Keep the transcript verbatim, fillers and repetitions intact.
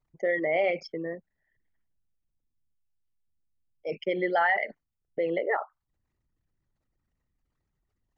internet, né? Aquele lá é bem legal.